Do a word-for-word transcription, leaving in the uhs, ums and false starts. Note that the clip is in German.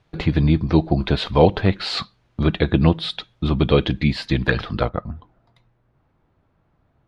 Negative Nebenwirkung des Vortex: Wird er genutzt, so bedeutet dies den Weltuntergang.